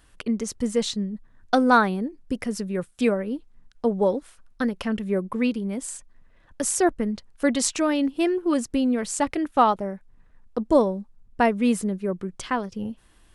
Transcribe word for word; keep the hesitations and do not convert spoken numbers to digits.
In disposition, a lion, because of your fury, a wolf, on account of your greediness, a serpent, for destroying him who has been your second father, a bull, by reason of your brutality.